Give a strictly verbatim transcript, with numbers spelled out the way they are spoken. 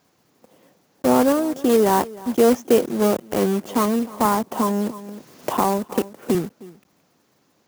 Lorong Kilat, Gilstead Road and Chong Hua Tong Tou Teck Hwee.